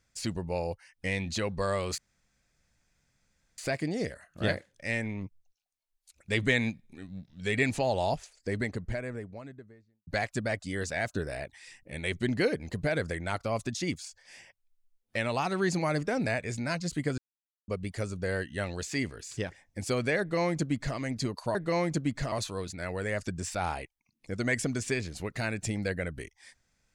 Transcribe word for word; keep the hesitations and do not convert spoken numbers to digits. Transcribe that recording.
Super Bowl in Joe Burrow's second year, right? Yeah. And they've been, they didn't fall off. They've been competitive. They won a division back-to-back years after that, and they've been good and competitive. They knocked off the Chiefs. And a lot of the reason why they've done that is not just because of, but because of their young receivers. Yeah. And so they're going to be coming to a cross, they're going to be crossroads now where they have to decide. They have to make some decisions, what kind of team they're going to be.